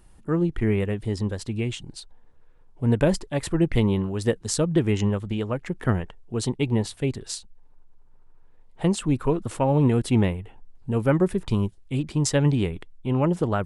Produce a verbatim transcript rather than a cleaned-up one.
early period of his investigations, when the best expert opinion was that the subdivision of the electric current was an ignis fatuus. Hence we quote the following notes he made, November fifteenth, eighteen seventy-eight, in one of the lab